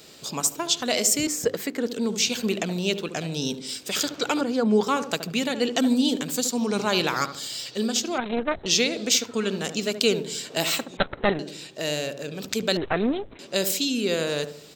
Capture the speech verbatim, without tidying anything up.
خمسة عشر على أساس فكرة أنه باش يحمي الأمنيات والأمنيين. في حقيقة الأمر هي مغالطة كبيرة للأمنيين أنفسهم وللرأي العام. المشروع هذا جاء باش يقول لنا إذا كان حد تقتل من قبل الأمن في